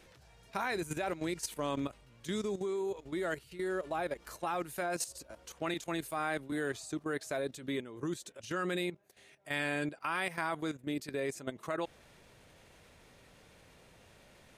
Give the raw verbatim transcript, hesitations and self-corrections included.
Hi, this is Adam Weeks from Do the Woo. We are here live at CloudFest twenty twenty-five. We are super excited to be in Rust, Germany. And I have with me today some incredible...